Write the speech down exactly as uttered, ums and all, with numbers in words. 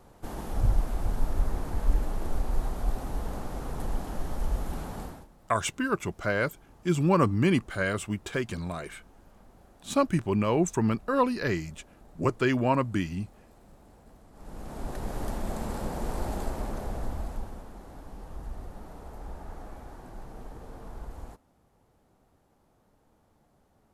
Our spiritual path is one of many paths we take in life. Some people know from an early age what they want to be,